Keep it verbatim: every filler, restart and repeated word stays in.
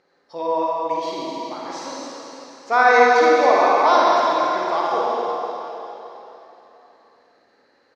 和迷信一般的事。在经过了漫长的挣扎后，